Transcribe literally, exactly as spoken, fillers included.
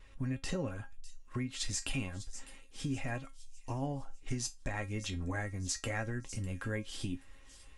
When Attila reached his camp, he had all his baggage and wagons gathered in a great heap.